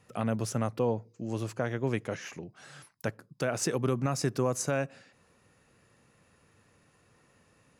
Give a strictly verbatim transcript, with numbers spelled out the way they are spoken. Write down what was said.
anebo se na to v úvozovkách jako vykašlu. Tak to je asi obdobná situace,